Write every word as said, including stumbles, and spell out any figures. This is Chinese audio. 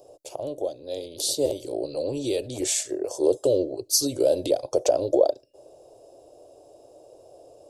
场馆内现有农业历史和动物资源两个展馆。